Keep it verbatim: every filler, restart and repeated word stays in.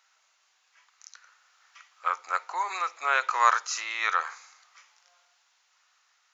Однокомнатная квартира.